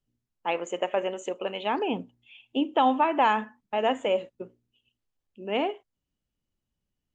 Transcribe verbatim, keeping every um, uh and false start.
Aí você está fazendo o seu planejamento. Então, vai dar, vai dar certo, né?